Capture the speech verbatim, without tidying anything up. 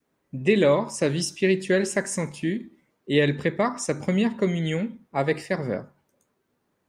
Dès lors, sa vie spirituelle s'accentue et elle prépare sa première communion avec ferveur.